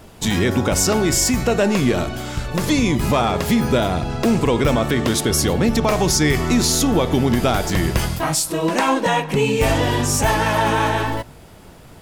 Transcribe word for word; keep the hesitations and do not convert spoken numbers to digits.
De Educação e Cidadania. Viva a Vida! Um programa feito especialmente para você e sua comunidade. Pastoral da Criança.